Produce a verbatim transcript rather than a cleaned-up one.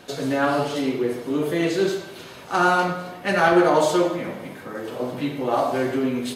analogy with blue phases. Um, and I would also, you know, encourage all the people out there doing